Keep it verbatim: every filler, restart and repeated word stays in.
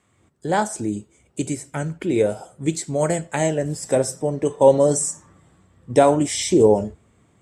Lastly, it is unclear which modern islands correspond to Homer's Doulichion.